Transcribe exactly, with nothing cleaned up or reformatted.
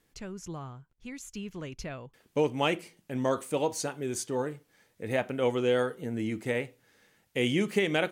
Toe's Law. Here's Steve Leto. Both Mike and Mark Phillips sent me the story. It happened over there in the U K. A U K medical